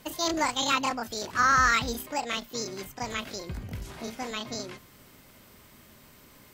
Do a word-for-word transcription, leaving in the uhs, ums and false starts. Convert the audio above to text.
This game, look, I got double feed. Ah, oh, he split my feed. He split my feed. He split my feed.